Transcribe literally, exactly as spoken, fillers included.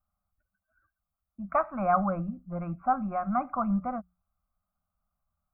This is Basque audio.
Ikasle hauei bere hitzaldia nahiko interesgarria